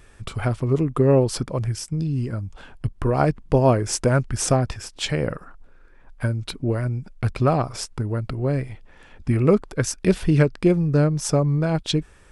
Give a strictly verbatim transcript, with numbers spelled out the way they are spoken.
to have a little girl sit on his knee and a bright boy stand beside his chair. And when at last they went away, they looked as if he had given them some magic